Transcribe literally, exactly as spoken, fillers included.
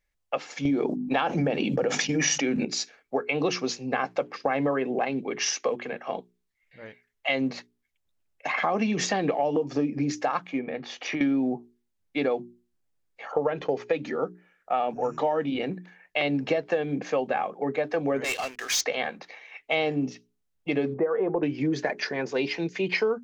a few, not many, but a few students where English was not the primary language spoken at home. Right. And how do you send all of the, these documents to, you know, parental figure um, or guardian and get them filled out or get them where they understand? And, you know, they're able to use that translation feature